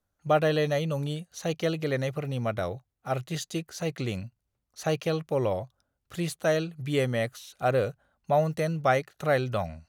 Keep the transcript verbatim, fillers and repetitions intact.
बादायलायनाय नङि साइखेल गेलेनायफोरनि मादाव आर्टिस्टिक साइख्लिं, साइखेल पल', फ्रीस्टाइल बिएमएक्स आरो माउन्टेन बाइक ट्रायल दं।